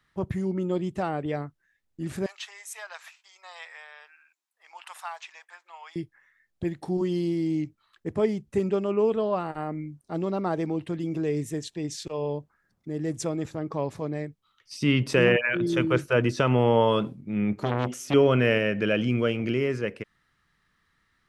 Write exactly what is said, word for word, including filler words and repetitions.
po' più minoritaria. Il francese alla fine eh, è molto facile per noi, per cui... E poi tendono loro a, a non amare molto l'inglese spesso nelle zone francofone. Sì, c'è c'è Quindi, questa, diciamo, mh, cognizione della lingua inglese che